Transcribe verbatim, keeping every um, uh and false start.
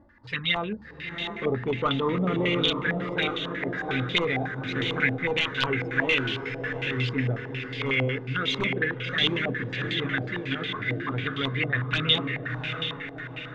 Genial, porque cuando uno lee la prensa extranjera, extranjera a Israel, diciendo, eh, no siempre hay una percepción así, ¿no? Porque, por ejemplo, aquí en España